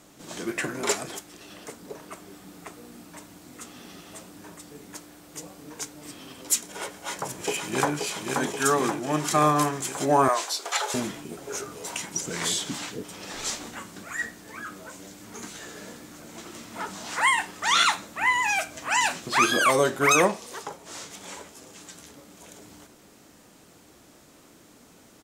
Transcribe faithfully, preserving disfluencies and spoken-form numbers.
Gonna turn it on. There she is. Yeah, the girl is one pound, four ounces. Cute face. This is the other girl.